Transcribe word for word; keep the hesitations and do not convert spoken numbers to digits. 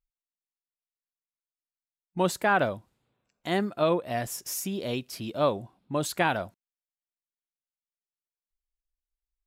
Moscato. M O S C A T O. Moscato.